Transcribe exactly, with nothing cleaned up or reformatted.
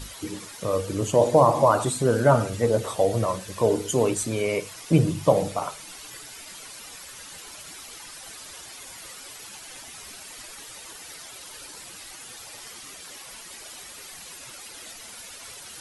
呃，比如说画画，就是让你这个头脑能够做一些运动吧。